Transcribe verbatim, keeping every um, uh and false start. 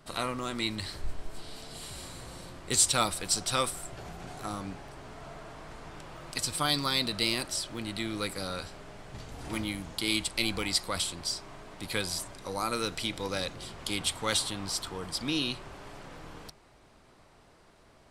I don't know, I mean, it's tough. It's a tough, um, it's a fine line to dance when you do like a, when you gauge anybody's questions. Because a lot of the people that gauge questions towards me